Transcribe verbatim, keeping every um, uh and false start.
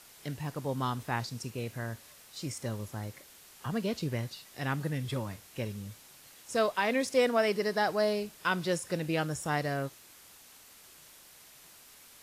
impeccable mom fashions he gave her, she still was like, I'm gonna get you, bitch, and I'm gonna enjoy getting you. So I understand why they did it that way. I'm just gonna be on the side of